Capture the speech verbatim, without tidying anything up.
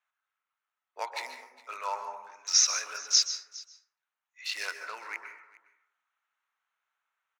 Walking along in the silence, you hear no regret.